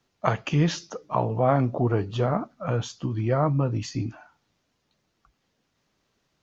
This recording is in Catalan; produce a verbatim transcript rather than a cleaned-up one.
Aquest el va encoratjar a estudiar medicina.